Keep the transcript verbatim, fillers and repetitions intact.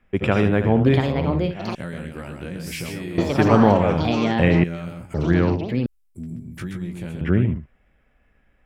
Avec Ariana Grande. Ariana Grande. Ariana Grande. C'est vraiment a, a, a real dream. Dream.